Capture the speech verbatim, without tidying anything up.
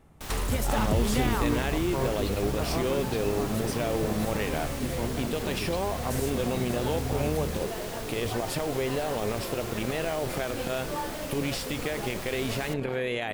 el centenari de la inauguració del Museu Morera. I tot això amb un denominador comú a tot, que és la Seu Vella, la nostra primera oferta turística que creix any rere any.